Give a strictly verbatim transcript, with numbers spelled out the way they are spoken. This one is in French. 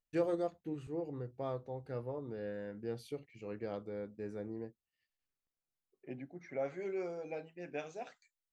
Je regarde toujours, mais pas autant qu'avant, mais bien sûr que je regarde euh, des animés. Et du coup, tu l'as vu le- l'animé Berserk?